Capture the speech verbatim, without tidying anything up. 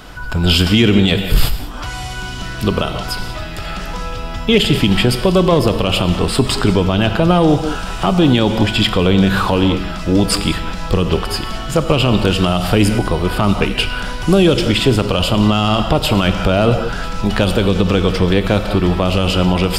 Ten żwir mnie... Dobranoc. Jeśli film się spodobał, zapraszam do subskrybowania kanału, aby nie opuścić kolejnych hollywoodzkich produkcji. Zapraszam też na facebookowy fanpage. No i oczywiście zapraszam na patronite kropka p l każdego dobrego człowieka, który uważa, że może